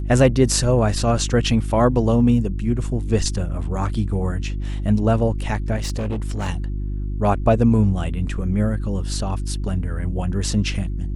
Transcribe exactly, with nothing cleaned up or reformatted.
As I did so, I saw stretching far below me the beautiful vista of rocky gorge and level cacti-studded flat, wrought by the moonlight into a miracle of soft splendor and wondrous enchantment.